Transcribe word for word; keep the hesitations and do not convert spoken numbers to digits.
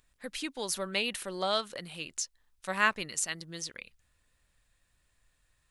Her pupils were made for love and hate, for happiness and misery.